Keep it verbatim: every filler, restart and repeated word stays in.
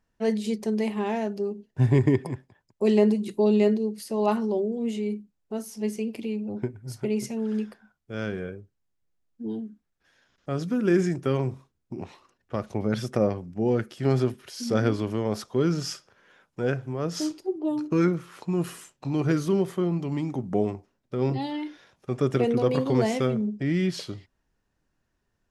ela digitando errado, olhando, de- olhando o celular longe. Nossa, vai ser incrível. Experiência única, Ai, ai. né? Mas beleza, então. A conversa tá boa aqui, mas eu vou precisar Uhum. resolver umas coisas, né? Então Mas tá bom. foi, no, no resumo foi um domingo bom. Então, É, então tá foi um tranquilo, dá pra domingo leve, começar. né? Isso.